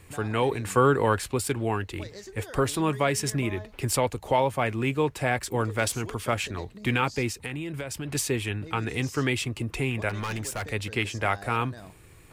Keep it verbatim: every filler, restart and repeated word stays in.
for no inferred or explicit warranty. If personal advice is needed, consult a qualified legal, tax, or investment professional. Do not base any investment decision on the information contained on mining stock education dot com